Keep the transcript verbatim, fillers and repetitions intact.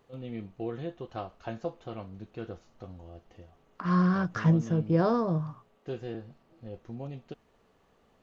부모님이 뭘 해도 다 간섭처럼 느껴졌었던 것 같아요. 아, 그러니까 부모님 간섭이요? 뜻에, 네, 부모님 뜻